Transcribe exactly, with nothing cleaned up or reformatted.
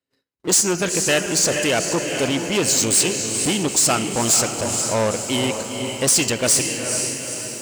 इस नज़र के तहत इस हफ्ते आपको करीबी अज़ीज़ों से भी नुकसान पहुंच सकता है और एक ऐसी जगह से